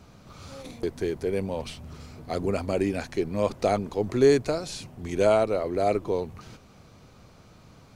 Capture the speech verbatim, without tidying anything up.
Este, tenemos algunas marinas que no están completas, mirar, hablar con